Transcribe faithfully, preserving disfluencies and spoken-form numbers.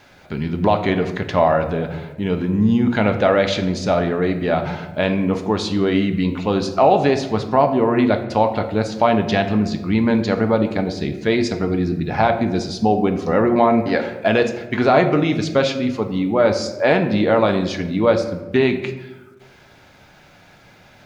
The blockade of Qatar, the you know the new kind of direction in Saudi Arabia, and of course U A E being closed. All this was probably already like talk like let's find a gentleman's agreement. Everybody kind of save face. Everybody's a bit happy. There's a small win for everyone. Yeah. And it's because I believe, especially for the U S and the airline industry in the U S, the big